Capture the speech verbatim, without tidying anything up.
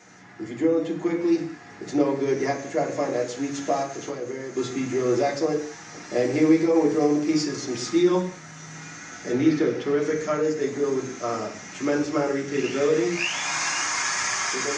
If you drill it too quickly, it's no good. You have to try to find that sweet spot. That's why a variable speed drill is excellent. And here we go. We're drilling pieces of some steel. And these are terrific cutters. They drill with uh, tremendous amount of repeatability.